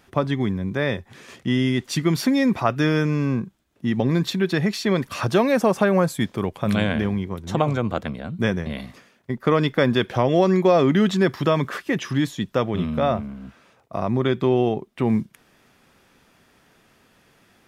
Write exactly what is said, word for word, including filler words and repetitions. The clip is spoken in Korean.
높아지고 있는데 이 지금 승인 받은 이 먹는 치료제 핵심은 가정에서 사용할 수 있도록 하는 네. 내용이거든요. 처방전 받으면. 네네. 네. 그러니까 이제 병원과 의료진의 부담은 크게 줄일 수 있다 보니까 음. 아무래도 좀